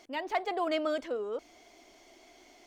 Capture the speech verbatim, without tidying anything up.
งั้นฉันจะดูในมือถือ